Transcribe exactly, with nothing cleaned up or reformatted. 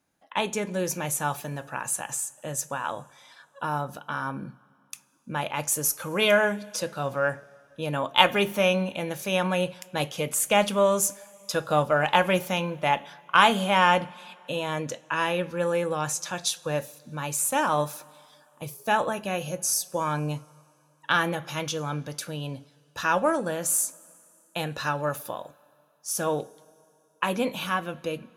I did lose myself in the process as well of um, my ex's career took over, you know, everything in the family. My kids' schedules took over everything that I had, and I really lost touch with myself. I felt like I had swung on the pendulum between powerless and powerful. So I didn't have a big